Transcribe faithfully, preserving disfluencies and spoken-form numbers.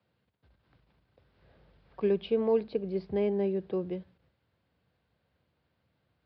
включи мультик дисней на ютубе